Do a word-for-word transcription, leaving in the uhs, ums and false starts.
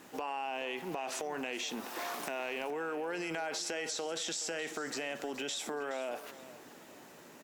by by a foreign nation. Uh, you know, we're we're in the United States, so let's just say, for example, just for uh,